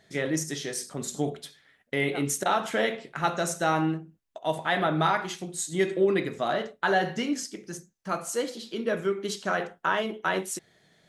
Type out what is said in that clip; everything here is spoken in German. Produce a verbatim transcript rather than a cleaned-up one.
realistisches Konstrukt. Äh, ja. In Star Trek hat das dann auf einmal magisch funktioniert ohne Gewalt. Allerdings gibt es tatsächlich in der Wirklichkeit ein einziges